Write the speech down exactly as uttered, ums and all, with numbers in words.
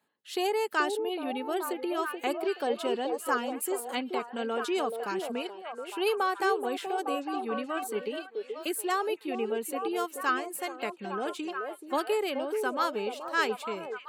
Sher-e Kashmir university of agricultural sciences and technology of Kashmir, Shri માતા Vaishno Devi university, Islamic university of science and technology વગેરેનો સમાવેશ થાય છે.